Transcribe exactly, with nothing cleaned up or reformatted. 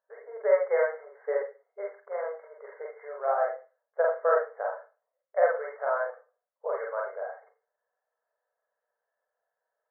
The eBay Guarantee Fit is guaranteed to fit your ride the first time, every time, or your money back.